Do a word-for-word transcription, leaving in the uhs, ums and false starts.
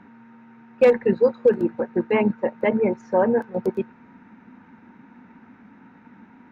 Quelques autres livres de Bengt Danielsson ont été publiés.